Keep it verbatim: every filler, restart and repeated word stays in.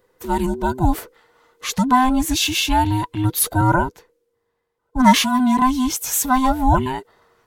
творил богов, чтобы они защищали людской род. У нашего мира есть своя воля,